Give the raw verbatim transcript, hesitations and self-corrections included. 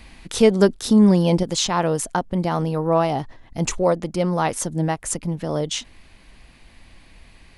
Kid looked keenly into the shadows up and down the arroyo and toward the dim lights of the Mexican village.